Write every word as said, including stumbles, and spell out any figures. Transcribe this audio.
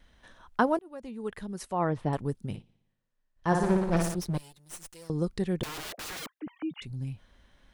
I wonder whether you would come as far as that with me." As the request was made, Missus Dale looked at her daughter beseechingly.